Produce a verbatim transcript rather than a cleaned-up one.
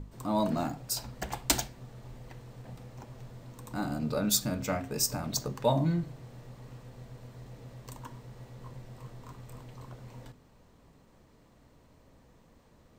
I want that. And I'm just going to drag this down to the bottom.